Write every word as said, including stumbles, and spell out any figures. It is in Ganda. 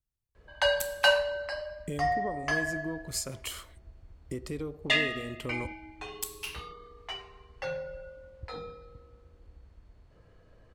Enkuba mu mwezi gw'okusatu etera okubeera entono.